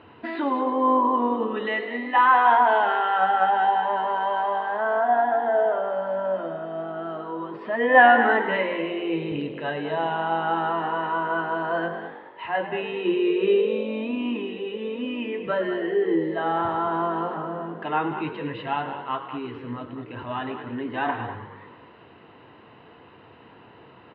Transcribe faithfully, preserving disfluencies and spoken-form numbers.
رسول الله وسلم عليك يا हबीब अल्लाह। कलाम के चंद अशार आपकी समातों के हवाले करने जा रहा हूँ।